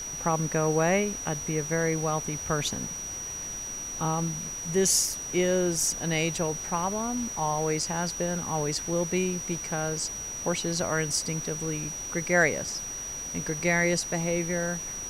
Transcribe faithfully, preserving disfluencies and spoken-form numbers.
the problem go away, I'd be a very wealthy person. Um, this is an age-old problem, always has been, always will be, because horses are instinctively gregarious. And gregarious behavior